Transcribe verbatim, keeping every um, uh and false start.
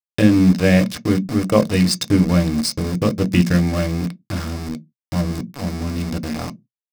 in that we've, we've got these two wings. So we've got the bedroom wing um, on, on one end of the house,